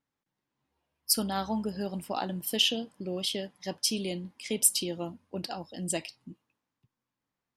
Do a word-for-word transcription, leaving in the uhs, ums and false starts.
Zur Nahrung gehören vor allem Fische, Lurche, Reptilien, Krebstiere und auch Insekten.